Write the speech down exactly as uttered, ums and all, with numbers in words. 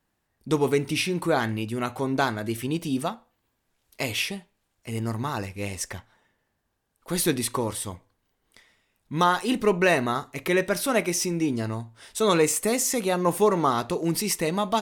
Dopo venticinque anni di una condanna definitiva, esce ed è normale che esca. Questo è il discorso. Ma il problema è che le persone che si indignano sono le stesse che hanno formato un sistema